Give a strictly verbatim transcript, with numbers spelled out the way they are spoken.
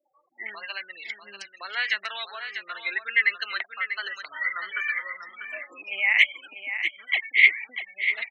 మళ్ళా చంద్రబాబు మనకి వెళ్ళిపోయి నేను ఇంకా మంచి నమ్ముతా చంద్రబాబు